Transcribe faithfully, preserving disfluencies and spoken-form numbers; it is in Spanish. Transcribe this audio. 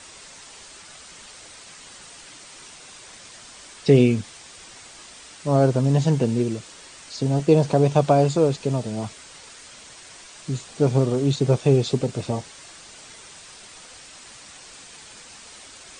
Sí, no, a ver, también es entendible. Si no tienes cabeza para eso, es que no te da. Y se te hace, hor- y se te hace súper pesado.